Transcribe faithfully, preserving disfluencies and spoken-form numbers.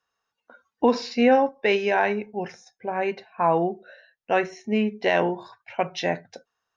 Wthio beiau wrth blaid haw, noethni dewch prosiect